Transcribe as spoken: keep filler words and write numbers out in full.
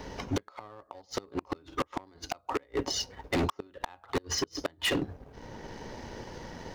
The car also includes performance upgrades, include active suspension.